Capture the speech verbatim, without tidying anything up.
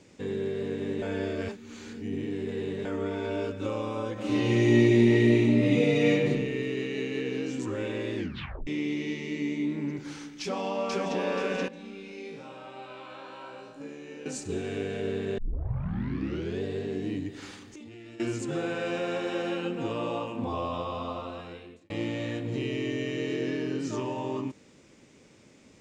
Stay. His man of might in his own